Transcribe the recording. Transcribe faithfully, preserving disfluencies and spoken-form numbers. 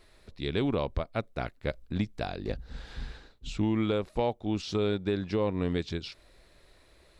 e l'Europa attacca l'Italia. Sul focus del giorno invece